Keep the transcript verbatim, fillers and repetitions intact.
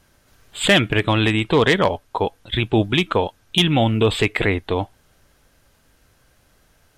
Sempre con l'editore Rocco ripubblicò "Il mondo secreto".